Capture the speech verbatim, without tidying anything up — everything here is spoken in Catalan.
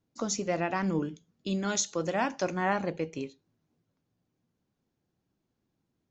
es considerarà nul i no es podrà tornar a repetir.